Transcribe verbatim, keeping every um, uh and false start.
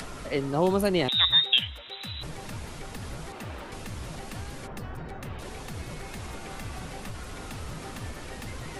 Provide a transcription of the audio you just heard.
إنه مثلا يعني